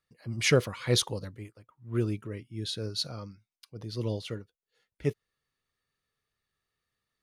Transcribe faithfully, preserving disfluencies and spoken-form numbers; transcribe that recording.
I'm sure for high school, there'd be like really great uses um, with these little sort of